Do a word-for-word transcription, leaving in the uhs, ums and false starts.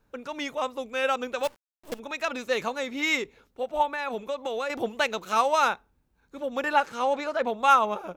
มันก็มีความสุขในระดับหนึ่งแต่ว่าผมก็ไม่กล้าปฏิเสธเขาไงพี่เพราะพ่อแม่ผมก็บอกว่าให้ผมแต่งกับเขาอะคือผมไม่ได้รักเขาพี่เข้าใจผมเปล่าอะ